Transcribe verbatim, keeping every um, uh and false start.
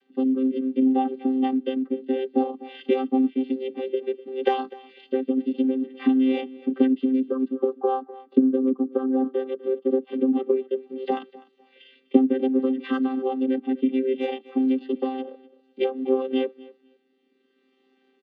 본문은 김밥순남 뱅크스에서 시아성 시신이 발견됐습니다. 시아성 시신은 향후에 북한 김일성 주석과 김정은 국방위원장의 별도로 추동하고 있습니다. 경찰당국은 사망 원인을 밝히기 위해 국립수사연구원에